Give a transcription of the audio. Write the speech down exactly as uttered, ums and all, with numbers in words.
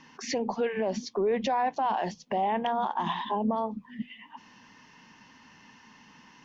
included a screwdriver, a spanner, a hammer,